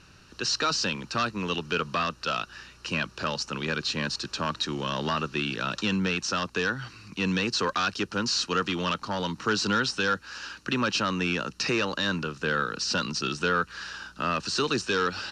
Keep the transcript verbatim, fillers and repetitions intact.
discussing, talking a little bit about uh, Camp Pelston. We had a chance to talk to uh, a lot of the uh, inmates out there. Inmates or occupants, whatever you want to call them, prisoners. They're pretty much on the uh, tail end of their sentences. Their uh, facilities there